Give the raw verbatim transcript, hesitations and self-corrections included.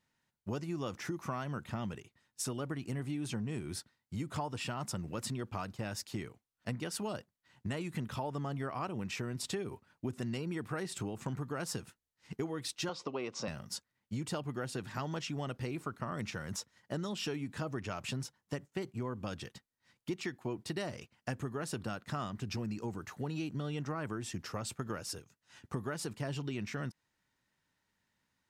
Whether you love true crime or comedy, celebrity interviews or news, you call the shots on what's in your podcast queue. And guess what? Now you can call them on your auto insurance too with the Name Your Price tool from Progressive. It works just the way it sounds. You tell Progressive how much you want to pay for car insurance, and they'll show you coverage options that fit your budget. Get your quote today at Progressive dot com to join the over twenty-eight million drivers who trust Progressive. Progressive Casualty Insurance.